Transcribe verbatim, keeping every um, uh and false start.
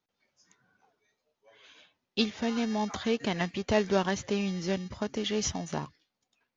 Il fallait montrer qu'un hôpital doit rester une zone protégée sans armes.